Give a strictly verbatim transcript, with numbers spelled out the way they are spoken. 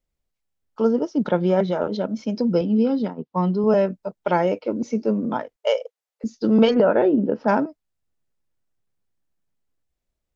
Inclusive, assim, para viajar, eu já me sinto bem em viajar. E quando é pra praia, que eu me sinto mais, é, me sinto melhor ainda, sabe?